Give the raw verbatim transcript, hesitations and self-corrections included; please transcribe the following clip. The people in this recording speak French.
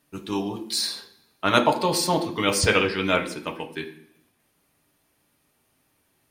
L'autoroute, un important centre commercial régional s'est implanté.